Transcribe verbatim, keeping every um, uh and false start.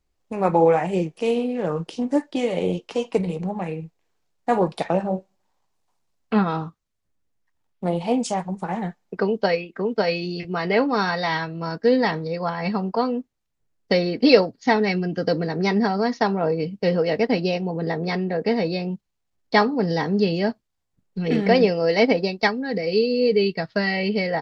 Nhưng mà bù lại thì cái lượng kiến thức với lại cái kinh nghiệm của mày nó vượt trội hơn. Ờ, Mày thấy sao, không phải hả? cũng tùy cũng tùy mà nếu mà làm mà cứ làm vậy hoài không có, thì thí dụ sau này mình từ từ mình làm nhanh hơn á, xong rồi tùy thuộc vào cái thời gian mà mình làm nhanh rồi cái thời gian trống mình làm gì á, thì có Ừ. nhiều người lấy thời gian trống đó để đi cà phê hay là